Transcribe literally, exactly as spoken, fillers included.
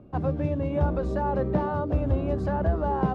For being the upper side of down, being the inside of I.